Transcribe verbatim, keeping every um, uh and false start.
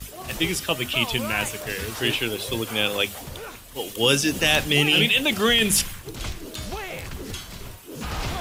I think it's called the K-Toon Massacre. I'm pretty sure they're still looking at it like, what was it that many? I mean, in the grand